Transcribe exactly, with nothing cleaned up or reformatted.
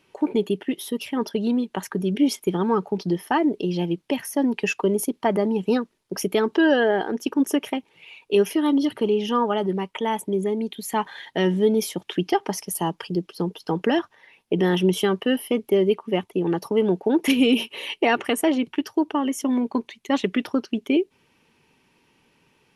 compte n'était plus «secret» entre guillemets, parce qu'au début, c'était vraiment un compte de fans et j'avais personne que je connaissais, pas d'amis, rien. Donc c'était un peu, heu, un petit compte secret et au fur et à mesure que les gens, voilà, de ma classe, mes amis, tout ça, heu, venaient sur Twitter parce que ça a pris de plus en plus d'ampleur et ben, je me suis un peu faite, heu, découverte et on a trouvé mon compte et et après ça, j'ai plus trop parlé sur mon compte Twitter, j'ai plus trop tweeté